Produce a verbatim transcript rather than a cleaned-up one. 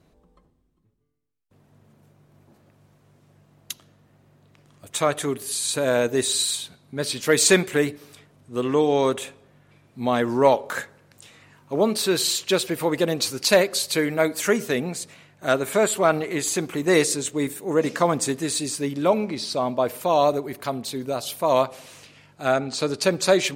I've titled uh, this message very simply, "The Lord, my Rock." I want us, just before we get into the text, to note three things. Uh, the first one is simply this, as we've already commented, this is the longest psalm by far that we've come to thus far. Um, so the temptation